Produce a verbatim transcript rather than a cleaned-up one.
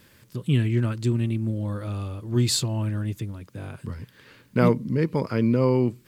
you know, you're not doing any more uh, resawing or anything like that. Right. Now, maple, I know